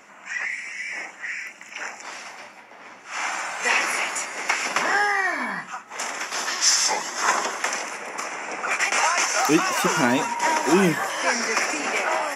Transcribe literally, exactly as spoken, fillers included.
That's it. Ui, ชิบหายอุ้ย